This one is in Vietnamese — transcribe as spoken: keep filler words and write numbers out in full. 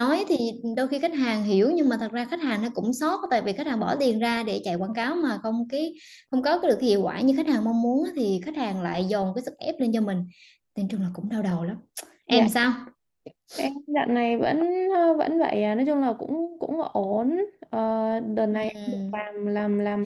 nói thì đôi khi khách hàng hiểu, nhưng mà thật ra khách hàng nó cũng sót, tại vì khách hàng bỏ tiền ra để chạy quảng cáo mà không cái không có cái được cái hiệu quả như khách hàng mong muốn, thì khách hàng lại dồn cái sức ép lên cho mình, nên chung là cũng đau đầu lắm. Em Dạ. sao? Em dạo này vẫn vẫn vậy à. Nói chung là cũng cũng ổn. Ờ, đợt này em được Ừ. làm làm làm